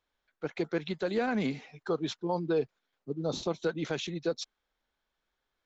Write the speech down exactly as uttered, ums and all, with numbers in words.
perché per gli italiani corrisponde ad una sorta di facilitazione